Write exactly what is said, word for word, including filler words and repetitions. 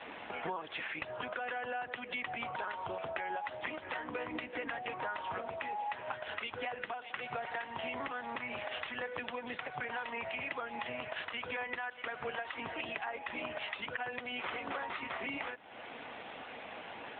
Watch your feet. Look at a lot to the beat and stuff, girl. Twist and bend it in at the dance floor. The girl box bigger than Kim and me. She left the way me stepping on me keep on G. The girl not regular, she V I P. She call me King when she see me.